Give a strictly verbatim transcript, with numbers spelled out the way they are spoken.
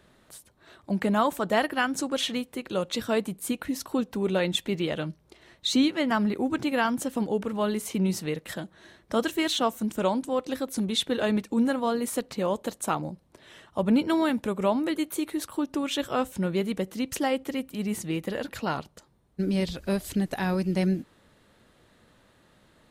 Und genau von dieser Grenzüberschreitung lässt sich auch die Zeughauskultur inspirieren. Ski will nämlich über die Grenze vom Oberwallis hinaus wirken. Dafür arbeiten die Verantwortlichen zum Beispiel auch mit Unterwalliser Theater zusammen. Aber nicht nur im Programm will die Zeughauskultur sich öffnen, wie die Betriebsleiterin Iris Weder erklärt. Wir öffnen auch in dem